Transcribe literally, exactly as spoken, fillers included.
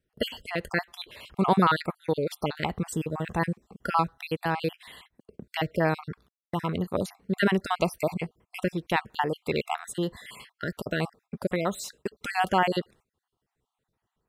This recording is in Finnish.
ehkä, että kaikki mun oma aika kuluu just tälleen, että mä siivoin jotain kaappia tai kaikkea, vähän minä voisi, mitä mä nyt oon tässä tehnyt, jotakin kämppään liittyviä tämmöisiä, vaikka jotain korjausjuttuja tai